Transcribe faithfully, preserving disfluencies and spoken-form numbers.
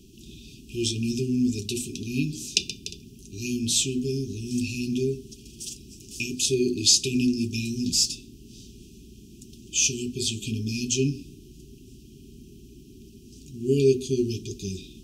Here's another one with a different length. Lame Tsuba, long handle. Absolutely stunningly balanced. Sharp as you can imagine. Really cool replica.